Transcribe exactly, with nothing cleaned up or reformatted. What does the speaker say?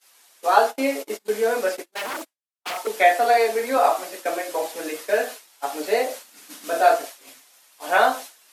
तो आज के इस वीडियो में बस इतना ही। आपको कैसा लगा वीडियो आप मुझे कमेंट बॉक्स में लिखकर आप मुझे बता सकते हैं। और हाँ,